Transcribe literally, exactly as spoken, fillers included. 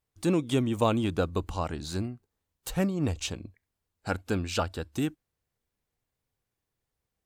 Tinu gemîvaniyê de biparêzin, tenî neçin. Her tim jaketê